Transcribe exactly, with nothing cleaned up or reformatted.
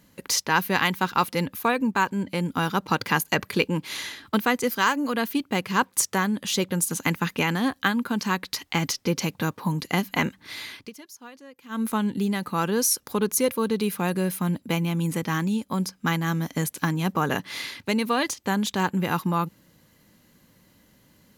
Dafür einfach auf den Folgen-Button in eurer Podcast-App klicken. Und falls ihr Fragen oder Feedback habt, dann schickt uns das einfach gerne an kontakt at detektor punkt f m. Die Tipps heute kamen von Lina Cordes, produziert wurde die Folge von Benjamin Sedani und mein Name ist Anja Bolle. Wenn ihr wollt, dann starten wir auch morgen